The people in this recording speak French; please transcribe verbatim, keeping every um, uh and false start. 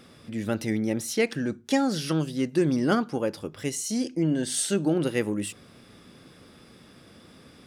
du vingt et unième siècle, le quinze janvier deux mille un pour être précis, une seconde révolution.